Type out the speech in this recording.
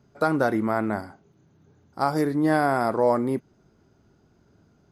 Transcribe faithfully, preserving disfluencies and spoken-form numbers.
datang dari mana? Akhirnya Roni